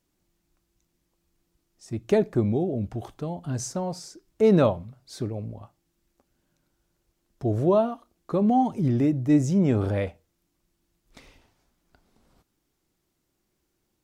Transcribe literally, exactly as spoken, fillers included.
Ces quelques mots ont pourtant un sens énorme, selon moi. Pour voir comment il les désignerait.